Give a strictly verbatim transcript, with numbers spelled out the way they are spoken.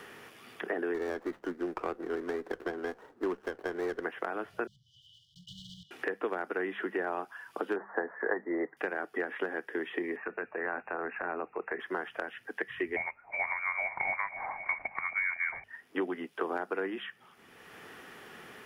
előrejelzést tudjunk adni, hogy melyiket lenne gyógyszert lenne érdemes választani. De továbbra is ugye a, az összes egyéb terápiás lehetőség és a beteg általános állapota és más társbetegségek gyógyít továbbra is.